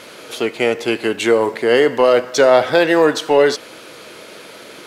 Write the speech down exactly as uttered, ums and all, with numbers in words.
So I can't take a joke, eh? But uh, anyways, boys.